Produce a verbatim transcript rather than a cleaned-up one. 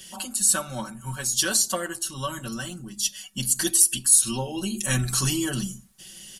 Talking to someone who has just started to learn the language, it's good to speak slowly and clearly.